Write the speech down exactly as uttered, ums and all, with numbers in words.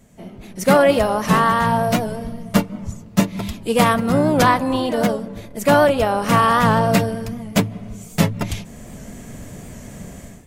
Let's go to your house. You got a moon rock needle. Let's go to your house.